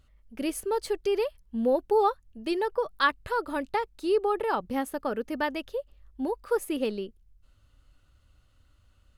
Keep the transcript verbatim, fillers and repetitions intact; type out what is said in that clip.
ଗ୍ରୀଷ୍ମ ଛୁଟିରେ ମୋ ପୁଅ ଦିନକୁ ଆଠ ଘଣ୍ଟା କୀବୋର୍ଡରେ ଅଭ୍ୟାସ କରୁଥିବା ଦେଖି ମୁଁ ଖୁସି ହେଲି।